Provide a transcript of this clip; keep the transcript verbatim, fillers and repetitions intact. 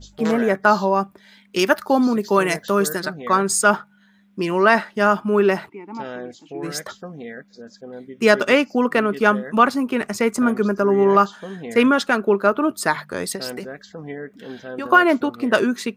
Kaikki neljä tahoa eivät kommunikoineet toistensa kanssa minulle ja muille tietämättömistä syistä. Tieto ei kulkenut ja varsinkin seitsemänkymmentäluvulla se ei myöskään kulkeutunut sähköisesti. Jokainen tutkintayksikkö